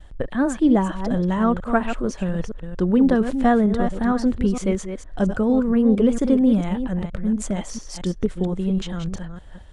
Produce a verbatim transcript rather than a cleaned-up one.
but as he laughed a loud crash was heard, the window fell into a thousand pieces, a gold ring glittered in the air, and the princess stood before the enchanter.